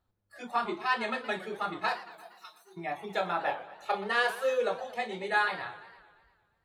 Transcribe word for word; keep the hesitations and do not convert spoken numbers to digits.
คือความผิดพลาดเนี่ยมันมันคือความผิดพลาดไงคุณจะมาแบบทำหน้าซื่อแล้วพูดแค่นี้ไม่ได้นะ